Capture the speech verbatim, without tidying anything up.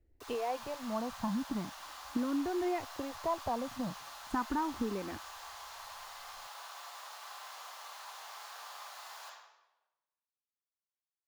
ᱮᱭᱟᱭ ᱜᱮᱞ ᱢᱚᱬᱮ ᱥᱟᱹᱦᱤᱛ ᱨᱮ लंडन ᱨᱮᱭᱟᱜ क्रिस्टल पैलेस ᱨᱮ ᱥᱟᱯᱲᱟᱣ ᱦᱩᱭ ᱞᱮᱱᱟ।